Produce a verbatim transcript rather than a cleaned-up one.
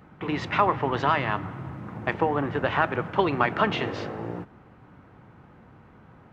As powerful as I am, I've fallen into the habit of pulling my punches.